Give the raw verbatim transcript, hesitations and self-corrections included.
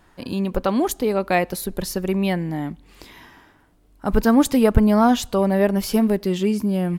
И не потому, что я какая-то суперсовременная, а потому что я поняла, что, наверное, всем в этой жизни